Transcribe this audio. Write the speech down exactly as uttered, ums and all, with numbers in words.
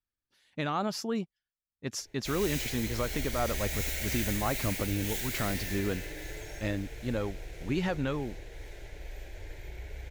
And honestly, it's it's really interesting because I think about it like with, with even my company and what we're trying to do. And, and, you know, we have no